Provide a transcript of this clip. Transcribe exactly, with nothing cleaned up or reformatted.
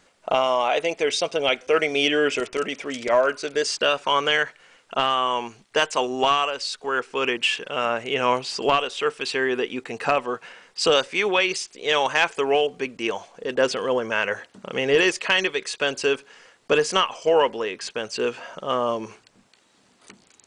Uh, I think there's something like thirty meters or thirty-three yards of this stuff on there. Um, that's a lot of square footage. Uh, you know, it's a lot of surface area that you can cover. So if you waste, you know, half the roll, big deal. It doesn't really matter. I mean, it is kind of expensive, but it's not horribly expensive. Um,